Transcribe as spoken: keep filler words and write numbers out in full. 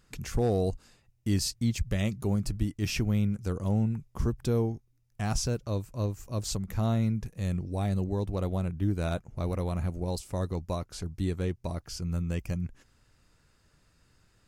control, is each bank going to be issuing their own crypto asset of, of, of some kind? And why in the world would I want to do that? Why would I want to have Wells Fargo bucks or B of A bucks, and then they can